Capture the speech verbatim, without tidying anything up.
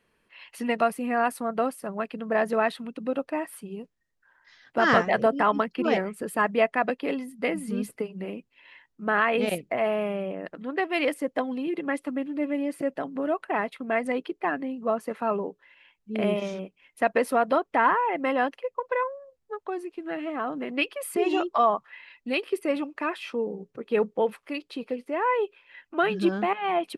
Esse negócio em relação à adoção, aqui no Brasil eu acho muito burocracia para Ah, poder adotar i- uma isso é. criança, sabe? E acaba que eles Uhum. desistem, né? Mas É. é, não deveria ser tão livre, mas também não deveria ser tão burocrático. Mas aí que tá, né? Igual você falou. Isso. É, se a pessoa adotar, é melhor do que comprar um- uma coisa que não é real, né? Nem que seja, Sim. ó, nem que seja um cachorro, porque o povo critica, diz, ai, mãe de Aham. pet.